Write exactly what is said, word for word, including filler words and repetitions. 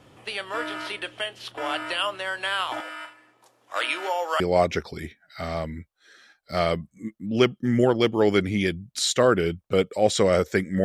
The emergency defense squad down there now. Are you all right? Logically, um, uh, lib- more liberal than he had started, but also I think more